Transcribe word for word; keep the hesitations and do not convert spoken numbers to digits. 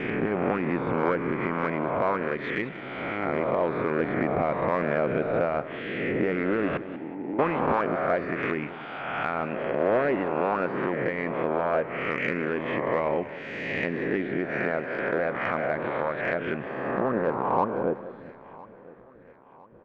One is one is following leg spin. He follows the leg spin part time now, but uh, yeah, he really, what his point was basically, um, why didn't want us to ban for life from any leadership role, and Steve Smith is allowed to come back as vice captain. I want to have the point, but